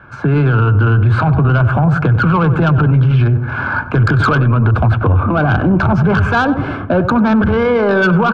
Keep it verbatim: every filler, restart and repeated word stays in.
C'est euh, de, du centre de la France qui a toujours été un peu négligé, quels que soient les modes de transport. Voilà, une transversale euh, qu'on aimerait euh, voir